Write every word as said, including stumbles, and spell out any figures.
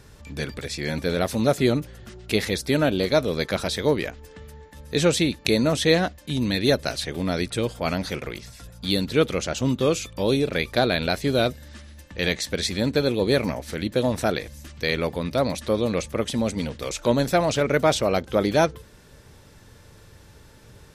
del presidente de la fundación, que gestiona el legado de Caja Segovia. Eso sí, que no sea inmediata, según ha dicho Juan Ángel Ruiz. Y entre otros asuntos, hoy recala en la ciudad el expresidente del gobierno, Felipe González. Te lo contamos todo en los próximos minutos. Comenzamos el repaso a la actualidad